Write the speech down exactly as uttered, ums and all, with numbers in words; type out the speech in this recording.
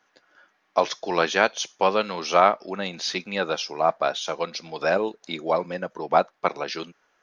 Els col·legiats poden usar una insígnia de solapa segons model igualment aprovat per la Junta.